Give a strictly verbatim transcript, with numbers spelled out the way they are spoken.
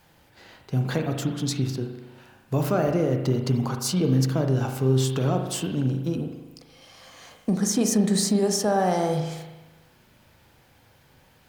Det er omkring årtusindskiftet. Hvorfor er det, at demokrati og menneskerettigheder har fået større betydning i E U? Men præcis som du siger, så er